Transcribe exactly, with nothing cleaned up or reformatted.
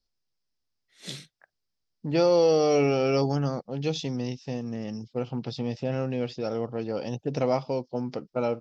Yo, lo bueno, yo si me dicen, en, por ejemplo, si me decían en la universidad algo rollo, en este trabajo compra- para